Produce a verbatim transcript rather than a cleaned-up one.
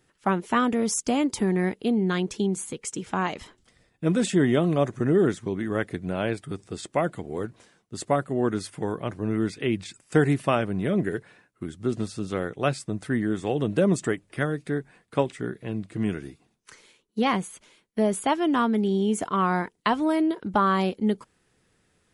from founder Stan Turner in nineteen sixty-five. And this year, young entrepreneurs will be recognized with the Spark Award. The Spark Award is for entrepreneurs aged thirty-five and younger whose businesses are less than three years old and demonstrate character, culture, and community. Yes, the seven nominees are Evelyn by Nicole.